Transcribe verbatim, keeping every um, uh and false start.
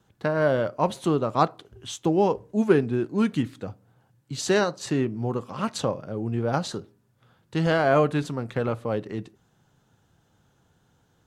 der opstod der ret store uventede udgifter, især til moderator af universet. Det her er jo det, som man kalder for et, et